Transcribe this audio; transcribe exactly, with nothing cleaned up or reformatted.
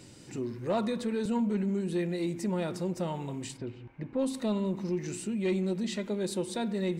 Radyo televizyon bölümü üzerine eğitim hayatını tamamlamıştır. The Post kanalının kurucusu, yayınladığı şaka ve sosyal deney